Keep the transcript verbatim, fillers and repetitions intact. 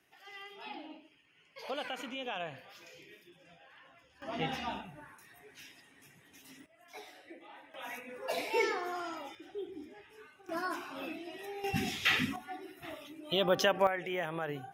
खोला तसी दिए गा रहा है ये बच्चा पार्टी है हमारी।